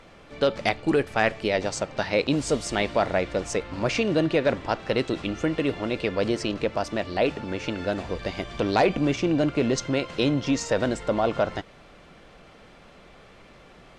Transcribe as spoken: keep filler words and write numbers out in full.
तक accurate fire किया जा सकता है इन सब स्नाइपर राइफल से। मशीन गन की अगर बात करें तो इन्फेंट्री होने की वजह से इनके पास में लाइट मशीन गन होते हैं, तो लाइट मशीन गन की लिस्ट में एन जी सेवन इस्तेमाल करते हैं।